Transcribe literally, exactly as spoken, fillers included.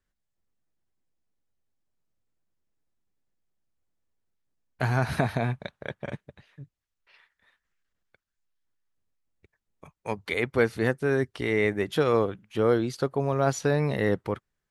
Ok, pues fíjate de que de hecho yo he visto cómo lo hacen, eh,